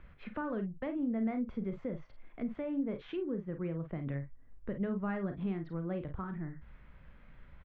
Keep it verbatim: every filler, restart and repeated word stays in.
She followed, begging the men to desist, and saying that she was the real offender, but no violent hands were laid upon her.